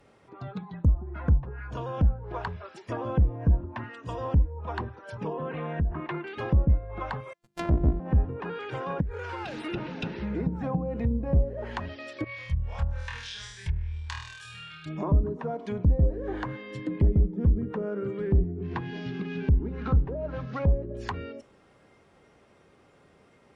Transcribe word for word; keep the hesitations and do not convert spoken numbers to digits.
On a Saturday, can you take me far away? We could celebrate.